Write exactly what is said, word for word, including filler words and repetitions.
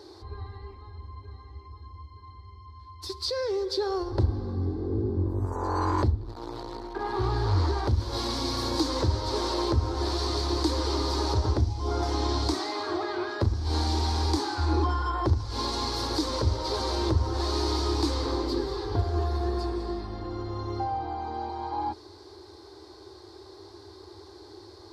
to change up.